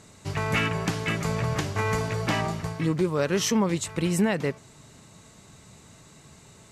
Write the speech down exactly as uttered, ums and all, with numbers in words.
Ljubivoje R. Šumović priznaje da je